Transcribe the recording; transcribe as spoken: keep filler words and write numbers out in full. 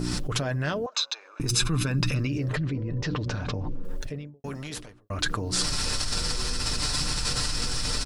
What I now want to do is to prevent any inconvenient tittle-tattle, any more newspaper articles.